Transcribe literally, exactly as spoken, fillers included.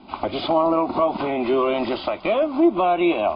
I just want a little propane, Julian, just like everybody else.